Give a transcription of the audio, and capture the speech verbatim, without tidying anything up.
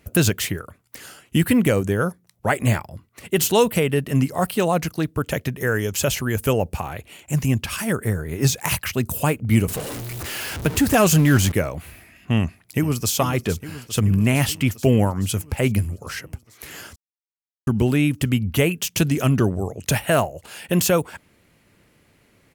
physics here. You can go there right now. It's located in the archaeologically protected area of Caesarea Philippi, and the entire area is actually quite beautiful. But two thousand years ago, hmm, it was the site of some nasty forms of pagan worship. They're believed to be gates to the underworld, to hell, and so